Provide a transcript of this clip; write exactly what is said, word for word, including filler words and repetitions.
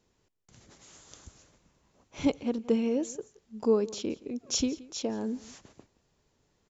рдс гочи чивчян